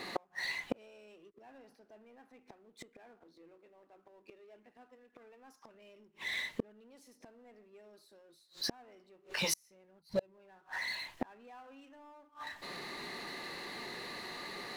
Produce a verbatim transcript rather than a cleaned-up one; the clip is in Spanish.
Eh, y claro, esto también afecta mucho y claro, pues yo lo que no tampoco quiero ya empezar a tener problemas con él. Los niños están nerviosos, ¿sabes? Yo qué sé, no sé, muy nada. Había oído...